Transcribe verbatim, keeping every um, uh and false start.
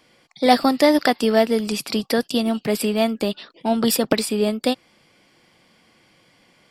La Junta Educativa del Distrito tiene un presidente, un vicepresidente y un secretario.